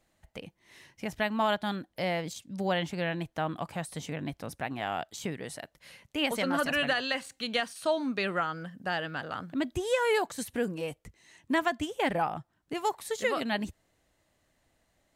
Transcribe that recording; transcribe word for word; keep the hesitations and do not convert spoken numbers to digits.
Så jag sprang maraton eh, våren tjugonitton och hösten tjugonitton sprang jag Tjurhuset. Det och sen hade du det där läskiga zombie run däremellan. Ja, men det har ju också sprungit. När var det då? Det var också tjugonitton.